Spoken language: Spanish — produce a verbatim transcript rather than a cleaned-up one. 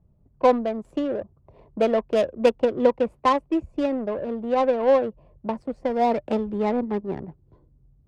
convencido de lo que, de que lo que estás diciendo el día de hoy va a suceder el día de mañana.